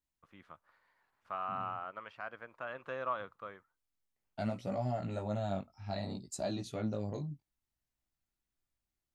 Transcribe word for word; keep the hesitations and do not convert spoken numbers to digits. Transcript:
فيفا. مم. فانا مش عارف انت انت ايه رايك طيب؟ انا بصراحه لو انا ه- يعني اتسال لي السؤال ده وهرد،